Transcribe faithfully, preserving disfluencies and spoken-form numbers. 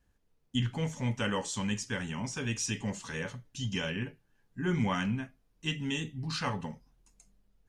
Il confronte alors son expérience avec ses confrères Pigalle, Lemoine, Edmé Bouchardon.